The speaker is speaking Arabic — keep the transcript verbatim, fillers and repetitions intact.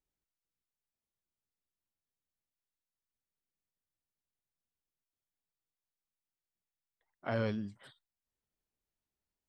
ايوه ال-